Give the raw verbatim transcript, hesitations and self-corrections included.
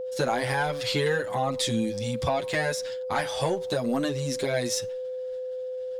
that I have here onto the podcast. I hope that one of these guys